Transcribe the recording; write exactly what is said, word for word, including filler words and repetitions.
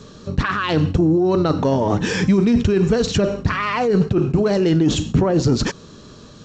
time to honor God. You need to invest your time to dwell in His presence.